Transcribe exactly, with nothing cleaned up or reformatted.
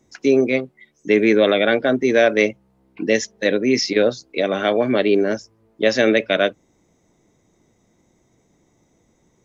extinguen debido a la gran cantidad de desperdicios y a las aguas marinas, ya sean de carácter